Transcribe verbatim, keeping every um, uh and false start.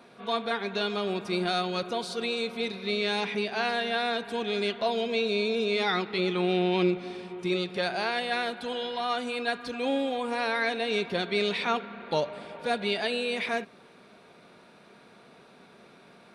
بعد موتها وتصريف الرياح آيات لقوم يعقلون تلك آيات الله نتلوها عليك بالحق فبأي حد